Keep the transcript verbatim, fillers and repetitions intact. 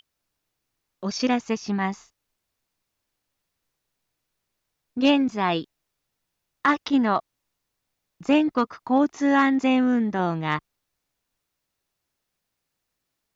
お知らせします。現在、秋の全国交通安全運動が